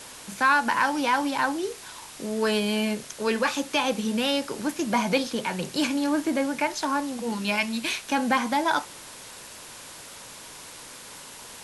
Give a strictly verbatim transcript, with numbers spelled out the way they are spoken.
صعب قوي قوي قوي. و... والواحد تعب هناك. بصي اتبهدلت يا امل يعني. بصي ده ما كانش هاني مون يعني، كان بهدله